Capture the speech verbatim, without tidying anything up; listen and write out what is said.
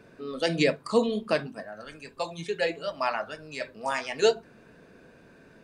doanh nghiệp không cần phải là doanh nghiệp công như trước đây nữa, mà là doanh nghiệp ngoài nhà nước.